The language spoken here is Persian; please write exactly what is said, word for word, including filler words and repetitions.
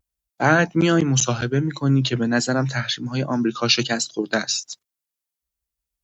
بعد میای مصاحبه میکنی که به نظرم تحریمهای امریکا شکست خورده است.